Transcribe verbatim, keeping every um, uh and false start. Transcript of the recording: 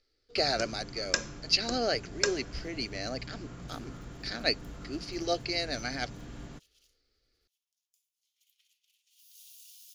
At him, I'd go, y'all are like really pretty, man. Like I'm, I'm kind of goofy looking, and I have